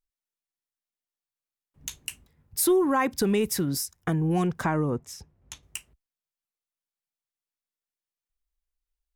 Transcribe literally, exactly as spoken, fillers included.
Two ripe tomatoes and one carrot.